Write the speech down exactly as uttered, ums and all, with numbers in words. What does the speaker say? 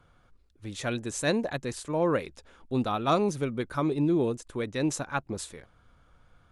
We shall descend at a slow rate, and our lungs will become inured to a denser atmosphere.